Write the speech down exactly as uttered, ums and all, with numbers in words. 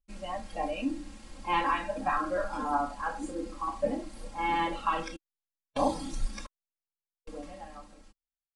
Suzanne Fenning, and I'm the founder of Absolute Confidence and High Heels.